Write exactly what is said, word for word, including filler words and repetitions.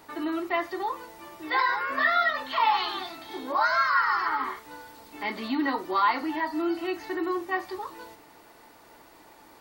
The Moon Festival? The mooncake! Wow! And do you know why we have mooncakes for the Moon Festival?